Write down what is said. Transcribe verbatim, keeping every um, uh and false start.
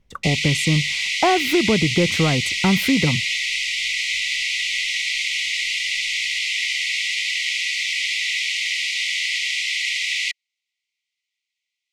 or person, everybody get right and freedom.